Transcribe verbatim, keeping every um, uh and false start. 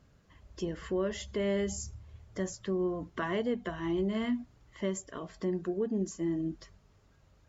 dir vorstellst, dass du beide Beine fest auf dem Boden sind.